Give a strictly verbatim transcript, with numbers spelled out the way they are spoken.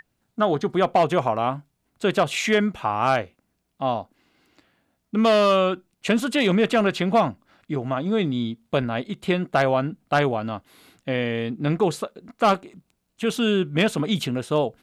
那我就不要报就好了，这叫宣牌哦。那么全世界有没有这样的情况？有嘛？因为你本来一天待完待完啊，呃，能够大就是没有什么疫情的时候，